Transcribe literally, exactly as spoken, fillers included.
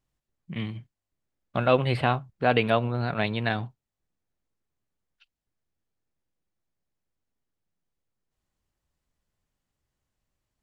Ừ. Còn ông thì sao, gia đình ông dạo này như nào?